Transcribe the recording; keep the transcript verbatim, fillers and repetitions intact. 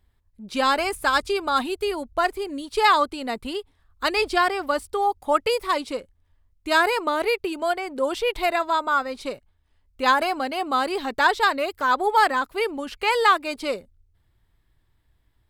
જ્યારે સાચી માહિતી ઉપરથી નીચે આવતી નથી અને જ્યારે વસ્તુઓ ખોટી થાય છે, ત્યારે મારી ટીમોને દોષી ઠેરવવામાં આવે છે, ત્યારે મને મારી હતાશાને કાબૂમાં રાખવી મુશ્કેલ લાગે છે.